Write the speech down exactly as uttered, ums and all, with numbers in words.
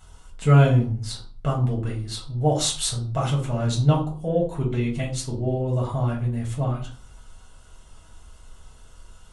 Drones, bumblebees, wasps and butterflies knock awkwardly against the wall of the hive in their flight.